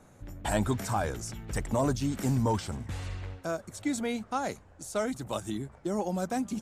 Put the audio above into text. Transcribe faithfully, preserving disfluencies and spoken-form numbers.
Hankook Tires, technology in motion. Uh, excuse me. Hi. Sorry to bother you. Here are all my bank details.